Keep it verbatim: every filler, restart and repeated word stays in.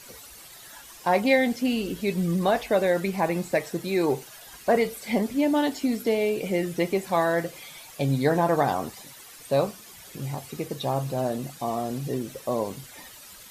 I guarantee he'd much rather be having sex with you. But it's ten p.m. on a Tuesday, his dick is hard, and you're not around. So he has to get the job done on his own.